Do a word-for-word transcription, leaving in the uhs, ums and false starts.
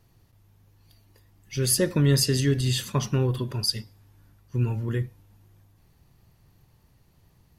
Je sais combien ces yeux disent franchement votre pensée. Vous m'en voulez.